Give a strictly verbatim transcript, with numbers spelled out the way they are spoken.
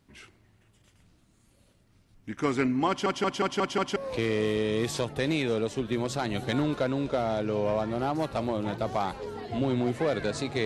Que es sostenido en los últimos años, que nunca, nunca lo abandonamos, estamos en una etapa muy, muy fuerte, así que